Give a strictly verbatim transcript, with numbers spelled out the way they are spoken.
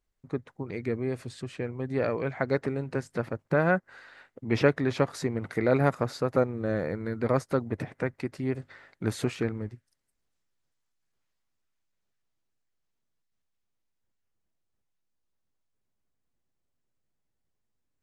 ممكن تكون إيجابية في السوشيال ميديا، أو إيه الحاجات اللي أنت استفدتها بشكل شخصي من خلالها، خاصة إن دراستك بتحتاج كتير للسوشيال ميديا.